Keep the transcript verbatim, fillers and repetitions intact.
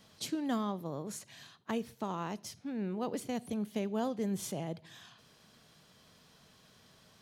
two novels, I thought, hmm, what was that thing Fay Weldon said?